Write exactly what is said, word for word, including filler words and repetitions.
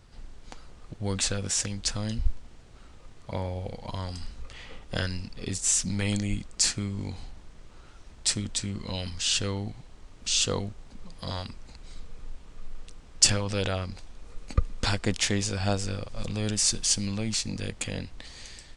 works at the same time, or um, and it's mainly to to to um show show um tell that um Packet Tracer has a, a little simulation that can